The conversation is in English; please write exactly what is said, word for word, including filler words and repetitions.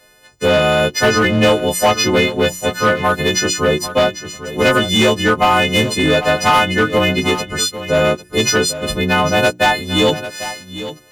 The Treasury note will fluctuate with the current market interest rates, but whatever yield you're buying into at that time, you're going to get the interest between now and then at that yield.